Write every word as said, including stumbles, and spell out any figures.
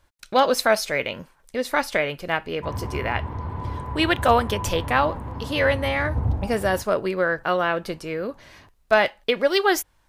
well, it was frustrating. It was frustrating to not be able to do that. We would go and get takeout here and there because that's what we were allowed to do. But it really was